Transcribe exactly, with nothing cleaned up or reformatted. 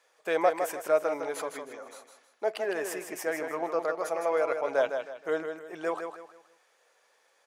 temas que se tratan en esos videos. No quiere decir que si alguien pregunta otra cosa no la voy a responder, pero el, el, el